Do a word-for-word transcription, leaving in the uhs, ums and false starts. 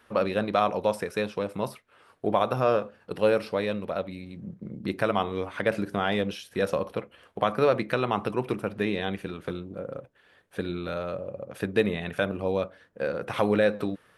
بقى بيغني بقى على الاوضاع السياسيه شويه في مصر. وبعدها اتغير شويه انه بقى بي... بيتكلم عن الحاجات الاجتماعيه مش سياسه اكتر. وبعد كده بقى بيتكلم عن تجربته الفرديه يعني في ال... في ال... في ال... في الدنيا يعني، فاهم اللي هو آه، تحولاته